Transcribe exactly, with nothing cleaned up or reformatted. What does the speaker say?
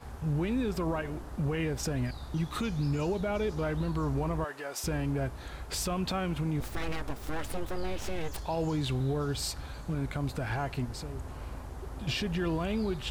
When is the right way of saying it? You could know about it, but I remember one of our guests saying that sometimes when you find out the first information, it's always worse when it comes to hacking. So should your language